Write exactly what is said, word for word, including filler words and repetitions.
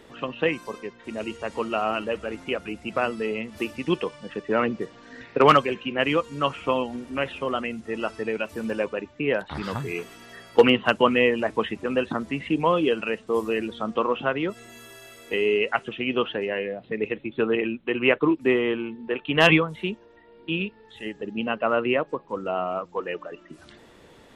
son seis, porque finaliza con la, la Eucaristía principal de, de instituto, efectivamente. Pero bueno, que el quinario no son no es solamente la celebración de la Eucaristía, sino Ajá. que comienza con el, la exposición del Santísimo y el resto del Santo Rosario. Eh, acto seguido se hace el ejercicio del, del Vía Cruz, del, del quinario en sí, y se termina cada día pues con la, con la Eucaristía.